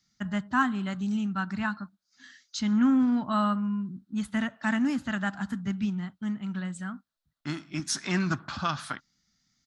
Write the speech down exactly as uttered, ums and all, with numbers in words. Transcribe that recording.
detaliile din limba greacă ce nu um, este care nu este redat atât de bine în engleză. It's in the perfect.